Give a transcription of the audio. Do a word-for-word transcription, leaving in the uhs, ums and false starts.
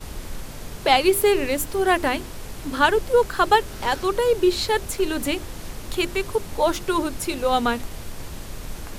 প্যারিসের রেস্তোরাঁটায় ভারতীয় খাবার এতটাই বিস্বাদ ছিল যে খেতে খুব কষ্ট হচ্ছিল আমার।